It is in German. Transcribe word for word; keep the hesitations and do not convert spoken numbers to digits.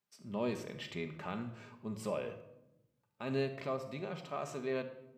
Neues entstehen kann und soll. Eine Klaus-Dinger-Straße wäre